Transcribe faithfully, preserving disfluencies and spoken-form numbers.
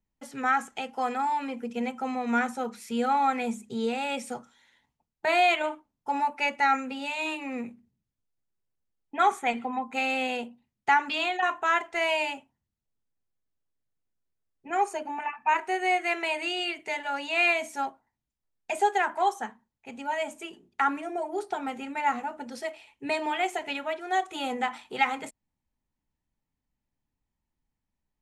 es más económico y tiene como más opciones y eso, pero como que también, no sé, como que también la parte, no sé, como la parte de, de medírtelo y eso, es otra cosa que te iba a decir. A mí no me gusta medirme la ropa, entonces me molesta que yo vaya a una tienda y la gente